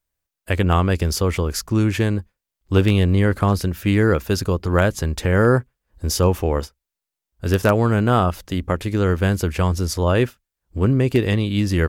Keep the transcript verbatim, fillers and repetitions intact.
economic and social exclusion, living in near constant fear of physical threats and terror, and so forth. As if that weren't enough, the particular events of Johnson's life wouldn't make it any easier